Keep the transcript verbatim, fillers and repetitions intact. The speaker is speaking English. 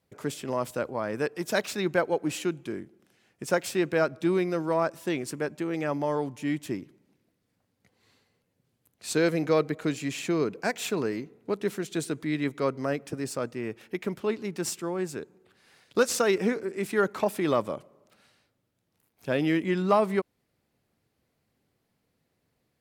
the Christian life that way. That it's actually about what we should do. It's actually about doing the right thing. It's about doing our moral duty. Serving God because you should. Actually, what difference does the beauty of God make to this idea? It completely destroys it. Let's say if you're a coffee lover, okay, and you, you love your